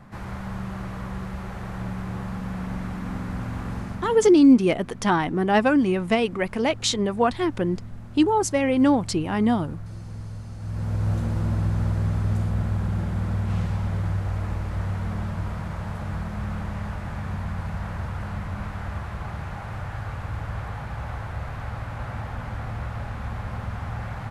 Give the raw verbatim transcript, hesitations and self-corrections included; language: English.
I was in India at the time, and I've only a vague recollection of what happened. He was very naughty, I know.